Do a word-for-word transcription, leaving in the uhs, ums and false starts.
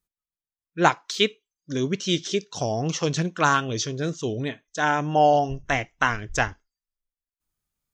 หลักคิดหรือวิธีคิดของชนชั้นกลางหรือชนชั้นสูงเนี่ยจะมองแตกต่างจาก